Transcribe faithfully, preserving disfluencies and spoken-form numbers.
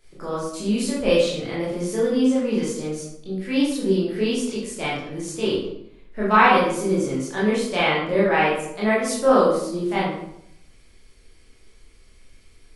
to usurpation and the facilities of resistance increased with the increased extent of the state, provided the citizens understand their rights and are disposed to defend them.